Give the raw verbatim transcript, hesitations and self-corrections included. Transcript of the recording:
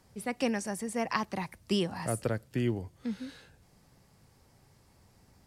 Esa que nos hace ser atractivas. Atractivo. Uh-huh.